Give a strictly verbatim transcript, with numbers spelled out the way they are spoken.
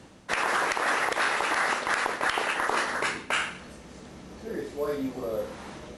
Curious why you uh,